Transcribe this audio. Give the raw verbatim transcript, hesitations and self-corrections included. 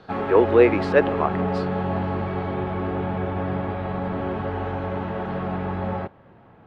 The old lady said to Hawkins,